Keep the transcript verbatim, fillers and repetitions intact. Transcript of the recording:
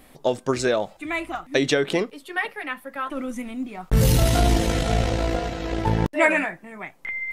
of Brazil? Jamaica. Are you joking? Is Jamaica in Africa? I thought it was in India. No, no, no, no, wait.